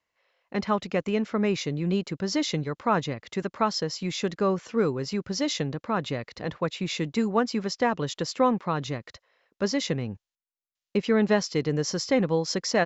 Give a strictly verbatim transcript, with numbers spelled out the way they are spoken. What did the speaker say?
and how to get the information you need to position your project to the process you should go through as you positioned a project and what you should do once you've established a strong project. Positioning. If you're invested in the sustainable success